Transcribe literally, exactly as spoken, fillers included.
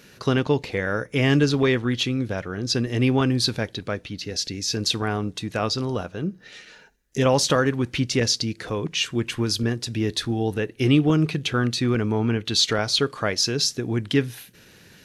clinical care and as a way of reaching veterans and anyone who's affected by P T S D since around two thousand eleven. It all started with P T S D Coach, which was meant to be a tool that anyone could turn to in a moment of distress or crisis that would give